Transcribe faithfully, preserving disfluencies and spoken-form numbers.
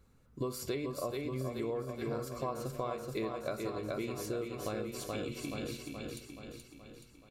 The state of New York has classified it as an invasive plant species.